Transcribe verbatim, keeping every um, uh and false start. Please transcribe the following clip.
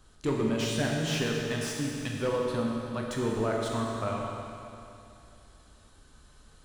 Gilgamesh sat in the ship, and sleep enveloped him like to a black storm cloud.